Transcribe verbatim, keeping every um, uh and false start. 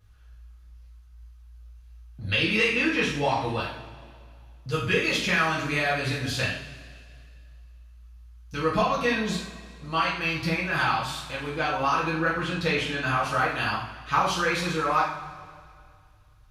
Maybe they do just walk away. The biggest challenge we have is in the Senate. The Republicans might maintain the House, and we've got a lot of good representation in the House right now. House races are a lot